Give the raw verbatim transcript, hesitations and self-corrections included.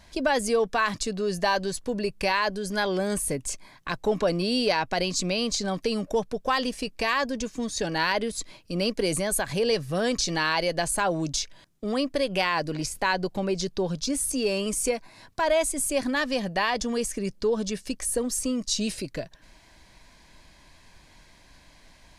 que baseou parte dos dados publicados na Lancet. A companhia aparentemente não tem um corpo qualificado de funcionários e nem presença relevante na área da saúde. Um empregado listado como editor de ciência parece ser, na verdade, um escritor de ficção científica.